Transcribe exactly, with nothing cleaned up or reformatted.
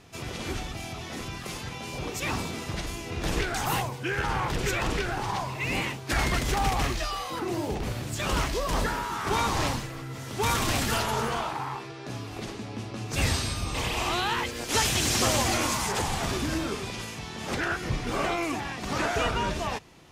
Lightning storm!